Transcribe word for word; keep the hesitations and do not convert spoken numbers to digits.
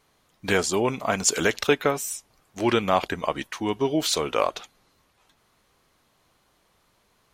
Der Sohn eines Elektrikers wurde nach dem Abitur Berufssoldat.